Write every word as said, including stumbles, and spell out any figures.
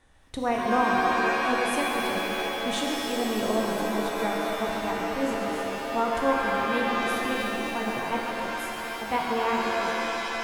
To wait long, for the secretary, who should have given the order for her to go and talk about the prisoners, while talking and even disputing with one of the advocates about the article